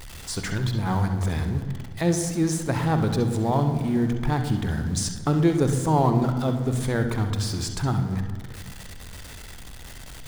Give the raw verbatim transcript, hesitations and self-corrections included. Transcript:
Saturn now and then, as is the habit of long-eared pachyderms, under the thong of the fair countess's tongue.